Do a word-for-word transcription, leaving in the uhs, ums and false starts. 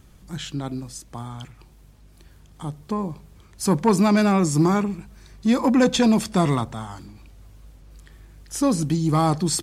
až na dno spár. A to, co poznamenal zmar, je oblečeno v tarlatánu. Co zbývá tu